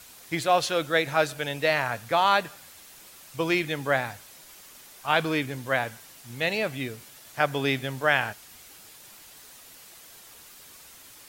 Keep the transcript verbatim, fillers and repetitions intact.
He's also a great husband and dad. God believed in Brad. I believed in Brad. Many of you have believed in Brad.